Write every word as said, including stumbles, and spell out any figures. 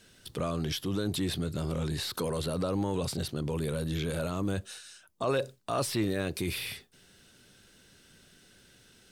správni študenti, sme tam hrali skoro zadarmo, vlastne sme boli radi, že hráme, ale asi nejakých